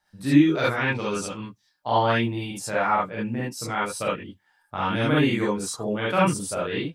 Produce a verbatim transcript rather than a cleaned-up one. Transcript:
do evangelism, I need to have immense amount of study. Um, now, many of you on this call may have done some study,